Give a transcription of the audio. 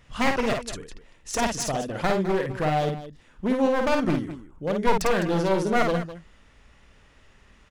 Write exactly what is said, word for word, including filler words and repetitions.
hopping up to it, satisfied their hunger, and cried, "We will remember you. One good turn deserves another."